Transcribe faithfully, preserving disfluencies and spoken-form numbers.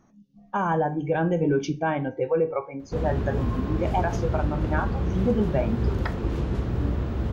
Ala di grande velocità e notevole propensione al dribbling, era soprannominato "figlio del vento".